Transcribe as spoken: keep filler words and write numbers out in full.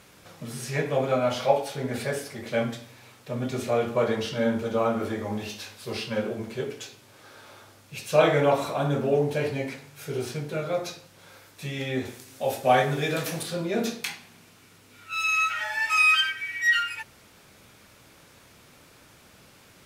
Und es ist hier hinten auch mit einer Schraubzwinge festgeklemmt, damit es halt bei den schnellen Pedalbewegungen nicht so schnell umkippt. Ich zeige noch eine Bogentechnik für das Hinterrad, die auf beiden Rädern funktioniert.